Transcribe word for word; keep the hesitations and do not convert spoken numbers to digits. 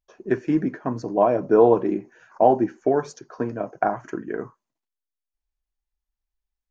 If he becomes a liability, I'll be forced to clean up after you.